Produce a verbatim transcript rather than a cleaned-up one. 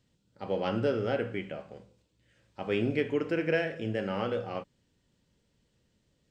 அப்போ வந்தது தான் ரிப்பீட் ஆகும். அப்போ இங்கே கொடுத்துருக்கிற இந்த நாலு ஆப்